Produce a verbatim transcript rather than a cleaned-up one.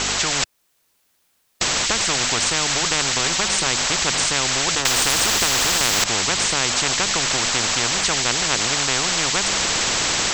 chung. Tác dụng của ét e o mũ đen với website. Kỹ thuật ét e o mũ đen sẽ giúp tăng thứ hạng của website trên các công cụ tìm kiếm trong ngắn hạn, nhưng nếu như web